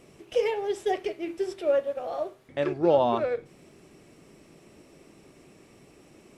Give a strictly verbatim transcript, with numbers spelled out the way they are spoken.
Careless second, you've destroyed it all. And Raw